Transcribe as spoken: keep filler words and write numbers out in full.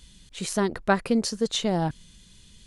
She sank back into the chair.